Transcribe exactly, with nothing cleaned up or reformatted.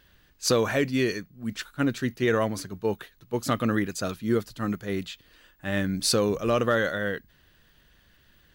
So how do you, we kind of treat theatre almost like a book. The book's not going to read itself. You have to turn the page. Um, so a lot of our, our